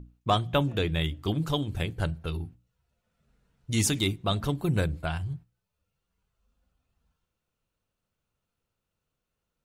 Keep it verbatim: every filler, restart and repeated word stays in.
bạn trong đời này cũng không thể thành tựu. Vì sao vậy? Bạn không có nền tảng.